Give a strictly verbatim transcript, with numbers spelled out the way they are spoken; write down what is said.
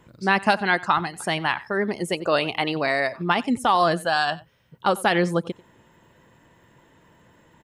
Matt Cuff in our comments saying that Herm isn't going anywhere. Mike and Saul, as uh, outsiders looking